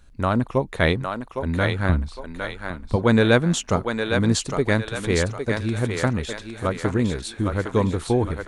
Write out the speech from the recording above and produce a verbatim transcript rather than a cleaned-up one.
Nine o'clock came, Nine o'clock and, no came hands. and no hands. But when eleven struck, when eleven the minister struck, began to fear that he had vanished, like the ringers who had gone before him.